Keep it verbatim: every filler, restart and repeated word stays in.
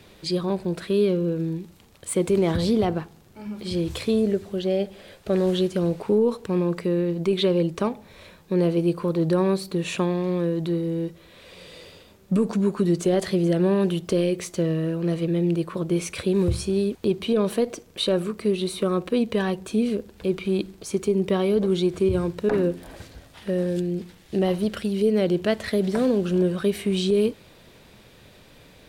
J'ai rencontré euh, cette énergie là-bas. Mmh. J'ai écrit le projet pendant que j'étais en cours, pendant que, dès que j'avais le temps. On avait des cours de danse, de chant, de... beaucoup, beaucoup de théâtre, évidemment, du texte. On avait même des cours d'escrime aussi. Et puis, en fait, j'avoue que je suis un peu hyperactive. Et puis, c'était une période où j'étais un peu... Euh, euh, ma vie privée n'allait pas très bien, donc je me réfugiais.